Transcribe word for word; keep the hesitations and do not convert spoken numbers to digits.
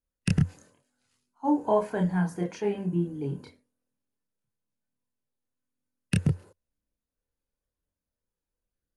How often has the train been late?